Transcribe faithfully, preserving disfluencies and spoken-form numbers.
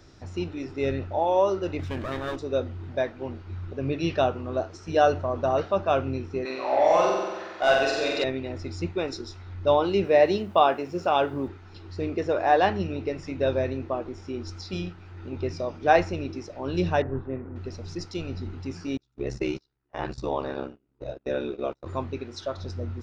Acid is there in all the different, and also the backbone, the middle carbon, or the C alpha, the alpha carbon is there in all uh, this twenty amino acid sequences. The only varying part is this R group. So in case of alanine, we can see the varying part is C H three. In case of glycine, it is only hydrogen. In case of cysteine, it is C H two S H, and so on and on. Yeah, there are lots of complicated structures like this.